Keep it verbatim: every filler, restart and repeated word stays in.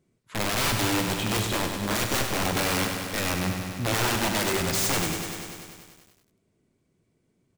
from what I do, that you just don't wake up one day and know everybody in the city.